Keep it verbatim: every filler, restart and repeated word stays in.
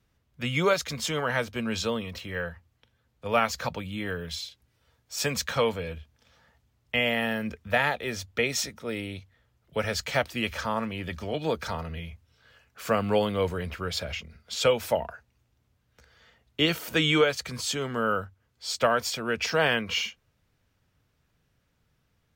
The U S consumer has been resilient here the last couple years since COVID, and that is basically what has kept the economy, the global economy, from rolling over into recession so far. If the U S consumer starts to retrench,